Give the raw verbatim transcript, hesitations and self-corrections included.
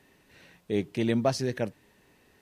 eh, que el envase descartable